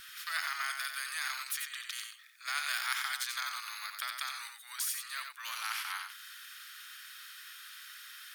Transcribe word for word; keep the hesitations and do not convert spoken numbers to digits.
ƒe amadede nye aŋutiɖiɖi la le axadzi na nɔnɔmetata nogo si nye blɔ la xa.